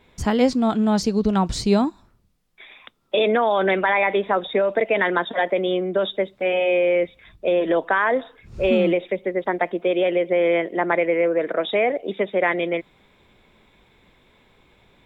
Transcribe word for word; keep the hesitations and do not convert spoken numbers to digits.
Sales no, no ha sigut una opció? Eh, no, no hem barallat aquesta opció perquè en Almassora tenim dos festes eh, locals, eh, mm. les festes de Santa Quitèria i les de la Mare de Déu del Roser, i se seran en el